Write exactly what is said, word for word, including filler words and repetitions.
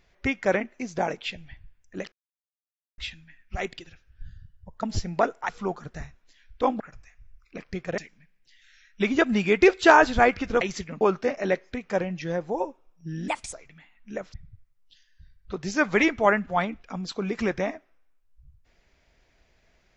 ठीक करंट इस डायरेक्शन में, इलेक्ट्रिक में, राइट की तरफ, और कम सिंबल आई फ्लो करता है तो हम करते हैं इलेक्ट्रिक करंट में। लेकिन जब निगेटिव चार्ज राइट की तरफ आई बोलते हैं इलेक्ट्रिक करंट जो है वो लेफ्ट साइड में, लेफ्ट। तो this is a very important point, हम इसको लिख लेते हैं।